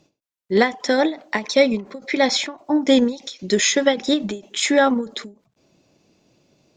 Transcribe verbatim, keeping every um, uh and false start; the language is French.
L'atoll accueille une population endémique de chevaliers des Tuamotu.